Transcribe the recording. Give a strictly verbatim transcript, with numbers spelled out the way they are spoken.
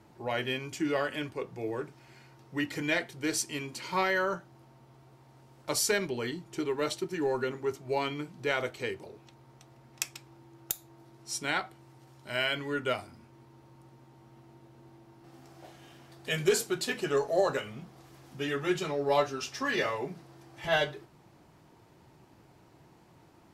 right into our input board. We connect this entire assembly to the rest of the organ with one data cable. Snap, and we're done. In this particular organ, the original Rogers Trio had